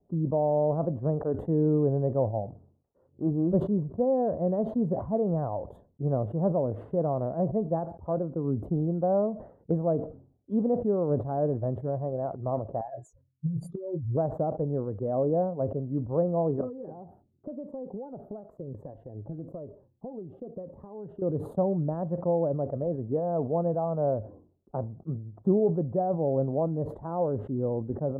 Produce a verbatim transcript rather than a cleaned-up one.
skee-ball, have a drink or two, and then they go home. Mm-hmm. But she's there, and as she's heading out, you know, she has all her shit on her. I think that's part of the routine, though, is like, even if you're a retired adventurer hanging out with Mama Cass, you still dress up in your regalia, like, and you bring all your oh, yeah. stuff. Because it's like, one, a flexing session. Because it's like, holy shit, that tower shield is so magical and, like, amazing. Yeah, I won it on a, I dueled the devil and won this tower shield because